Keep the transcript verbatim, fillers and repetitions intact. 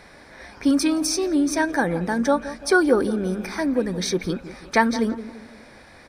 平均七名香港人当中就有一名看过那个视频。张智霖